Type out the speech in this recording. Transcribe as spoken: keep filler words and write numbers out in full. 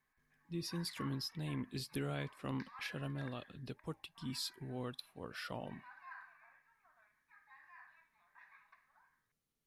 This instrument's name is derived from "charamela", the Portuguese word for shawm.